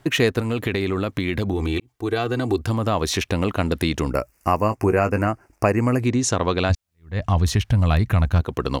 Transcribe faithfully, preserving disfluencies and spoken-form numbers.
ക്ഷേത്രങ്ങൾക്കിടയിലുള്ള പീഠഭൂമിയിൽ പുരാതന ബുദ്ധമത അവശിഷ്ടങ്ങൾ കണ്ടെത്തിയിട്ടുണ്ട്. അവ പുരാതന പരിമളഗിരി സർവകലാശാലയുടെ അവശിഷ്ടങ്ങളായി കണക്കാക്കപ്പെടുന്നു.